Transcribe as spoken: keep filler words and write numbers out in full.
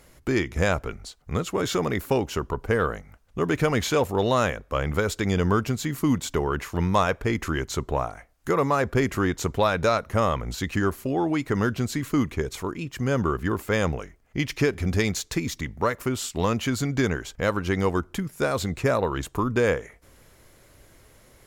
big happens, and that's why so many folks are preparing. They're becoming self-reliant by investing in emergency food storage from My Patriot Supply. Go to my patriot supply dot com and secure four-week emergency food kits for each member of your family. Each kit contains tasty breakfasts, lunches, and dinners, averaging over two thousand calories per day.